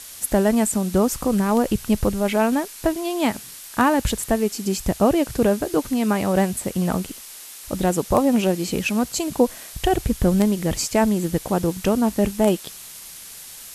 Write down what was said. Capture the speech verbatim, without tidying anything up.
Ustalenia są doskonałe i niepodważalne? Pewnie nie, ale przedstawię Ci dziś teorie, które według mnie mają ręce i nogi. Od razu powiem, że w dzisiejszym odcinku czerpię pełnymi garściami z wykładów Johna Verweeky.